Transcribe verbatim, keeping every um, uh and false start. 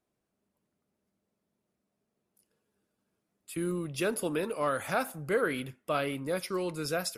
Two gentlemen are half buried by natural disaster.